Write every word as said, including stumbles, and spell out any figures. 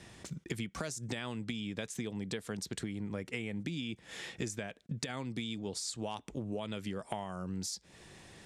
If you press down B, that's the only difference between like A and B, is that down B will swap one of your arms